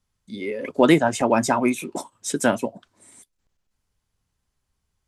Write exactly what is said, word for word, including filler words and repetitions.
以国内的小玩家为主，是这样说。